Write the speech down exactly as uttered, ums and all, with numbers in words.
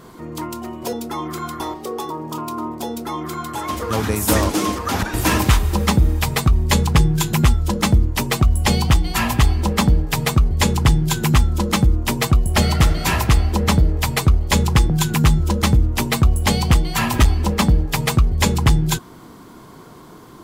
No days off.